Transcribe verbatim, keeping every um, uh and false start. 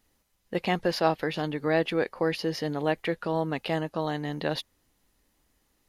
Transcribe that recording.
The campus offers undergraduate courses in electrical, mechanical and industrial